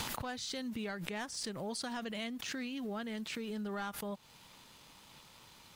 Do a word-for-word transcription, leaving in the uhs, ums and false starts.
question, be our guest, and also have an entry, one entry in the raffle